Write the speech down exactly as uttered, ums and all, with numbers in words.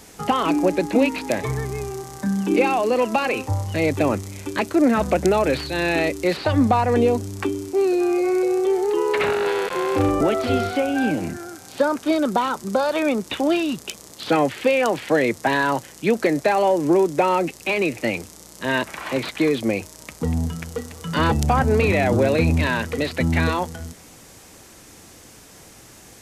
Talk with the Tweakster. Yo, little buddy. How you doing? I couldn't help but notice, uh, is something bothering you? What's he saying? Something about butter and tweak. So feel free, pal. You can tell old Rude Dog anything. Uh, excuse me. Uh, pardon me there, Willie, uh, Mister Cow.